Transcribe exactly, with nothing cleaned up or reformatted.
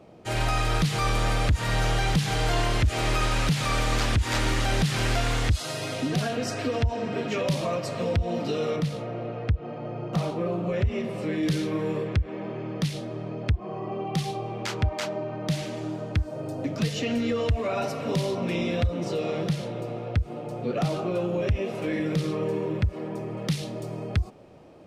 Night is cold, but your heart's colder. I will wait for you. The glitch in your eyes pulled me under, but I will wait for you.